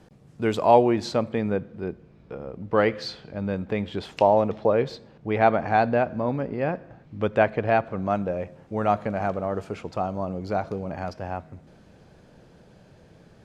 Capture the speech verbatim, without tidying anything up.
There's always something that, that uh, breaks and then things just fall into place. We haven't had that moment yet, but that could happen Monday. We're not going to have an artificial timeline of exactly when it has to happen.